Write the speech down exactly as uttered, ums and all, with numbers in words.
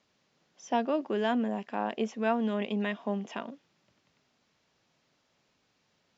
Sago Gula Melaka is well known in my hometown